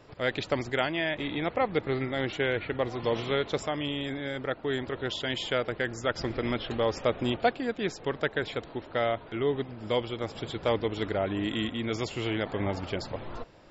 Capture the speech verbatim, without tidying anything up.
o jakieś tam zgranie i, i naprawdę prezentują się, się bardzo dobrze. Czasami brakuje im trochę szczęścia, tak jak z Zaksą ten mecz chyba ostatni. Taki jest sport, taka jest siatkówka. Luk dobrze nas przeczytał, dobrze grali i, i zasłużyli na pewno na zwycięstwo.